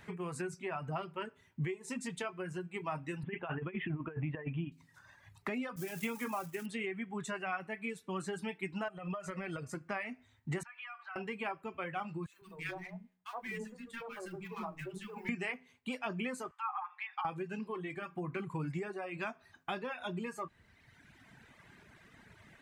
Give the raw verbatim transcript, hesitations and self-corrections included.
Process के आधार पर basic शिक्षा परिषद के माध्यम से कार्यवाही शुरू कर दी जाएगी। कई अभ्यर्थियों के माध्यम से यह भी पूछा जा रहा था कि इस प्रोसेस में कितना लंबा समय लग सकता है। जैसा कि आप जानते हैं कि आपका परिणाम घोषित हो गया है। अब बेसिक शिक्षा परिषद के माध्यम से उम्मीद है कि अगले सप्ताह आपके आवेदन को लेकर पोर्टल खोल दिया जाएगा। अगर अगले सप्ताह